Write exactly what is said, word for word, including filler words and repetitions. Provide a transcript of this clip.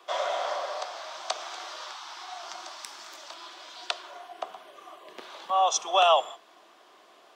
Master well.